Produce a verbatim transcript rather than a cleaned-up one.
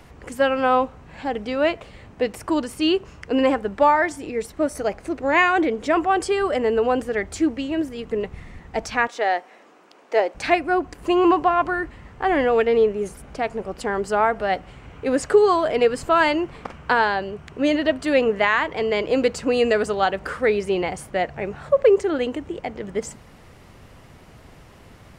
because I don't know how to do it, but it's cool to see. And then they have the bars that you're supposed to like flip around and jump onto, and then the ones that are two beams that you can attach a the tightrope thingamabobber. I don't know what any of these technical terms are, but it was cool and it was fun. Um, we ended up doing that, and then in between there was a lot of craziness that I'm hoping to link at the end of this